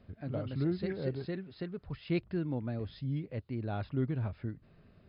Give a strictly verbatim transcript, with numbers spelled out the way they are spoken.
Altså, Lars Løkke, selv, det... selve, selve projektet må man jo sige, at det er Lars Løkke, der har født.